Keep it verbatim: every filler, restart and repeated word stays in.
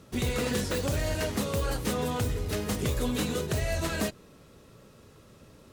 Pies, te duele el corazón y conmigo te